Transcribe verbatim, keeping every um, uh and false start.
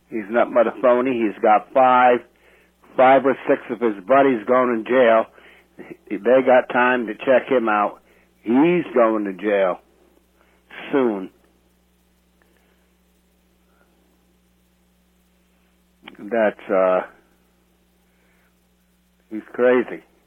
He's nothing but a phony. He's got five, five or six of his buddies going in jail. They got time to check him out. He's going to jail soon. That's, uh, he's crazy.